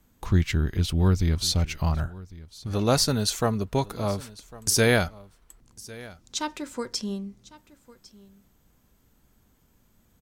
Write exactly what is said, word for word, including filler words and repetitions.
creature is worthy of such honor. The lesson is from the book of Isaiah. Chapter fourteen.